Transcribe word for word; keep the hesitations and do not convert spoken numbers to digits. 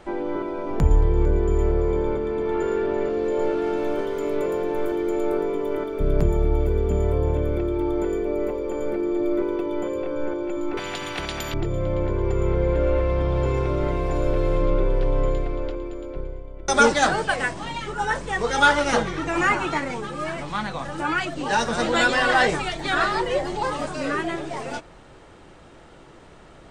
Buka masker kan? Buka lagi kan? Mana kok? Sama iki. Jangan kau sebut nama yang lain. Gimana?